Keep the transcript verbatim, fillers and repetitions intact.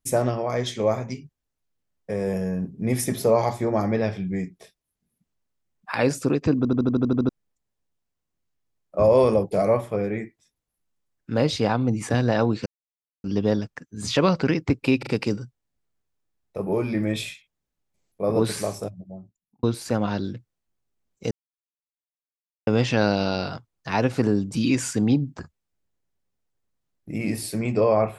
سنة هو عايش لوحدي. آه، نفسي بصراحة في يوم أعملها في البيت. عايز طريقة البيض؟ اه لو تعرفها يا ريت. ماشي يا عم، دي سهلة أوي. خلي بالك شبه طريقة الكيكة كده. طب قول لي ماشي، ولا تطلع بص سهلة بقى. بص يا معلم، يا باشا، عارف الدقيق السميد؟ دي السميد اه عارف.